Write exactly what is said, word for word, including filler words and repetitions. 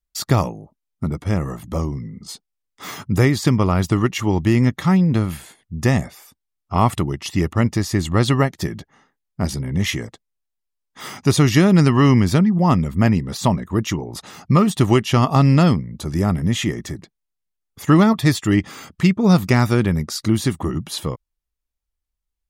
skull, and a pair of bones. They symbolize the ritual being a kind of death, after which the apprentice is resurrected as an initiate. The sojourn in the room is only one of many Masonic rituals, most of which are unknown to the uninitiated. Throughout history, people have gathered in exclusive groups for